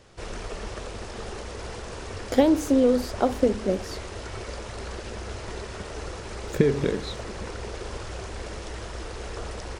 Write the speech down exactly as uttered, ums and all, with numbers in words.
Grenzenlos auf Filmplex. Filmplex.